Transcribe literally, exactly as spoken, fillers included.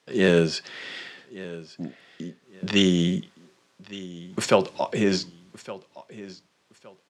is is the the felt his felt his felt